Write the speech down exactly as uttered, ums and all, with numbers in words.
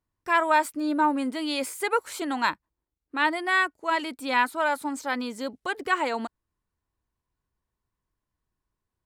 Car वाशनि मावमिनजों एसेबो खुसि नङा, मानोना क्वालिटिया सरासनस्रानि जोबोद गाहायावमोन!